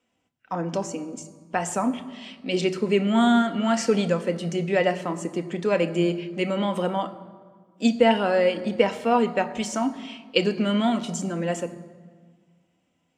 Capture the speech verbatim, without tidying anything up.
En même temps, c'est une... pas simple, mais je l'ai trouvé moins, moins solide, en fait, du début à la fin. C'était plutôt avec des, des moments vraiment hyper, euh, hyper forts, hyper puissants, et d'autres moments où tu te dis, non, mais là, ça...